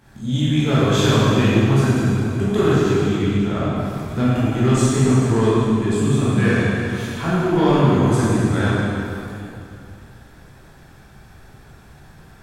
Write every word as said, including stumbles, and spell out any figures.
이 위가 러시아였는데 육 퍼센트 뚝 떨어지죠. 이 위니까. 그 다음 독일어, 스페인어, 불어 순서인데 한국어는 몇 퍼센트일까요?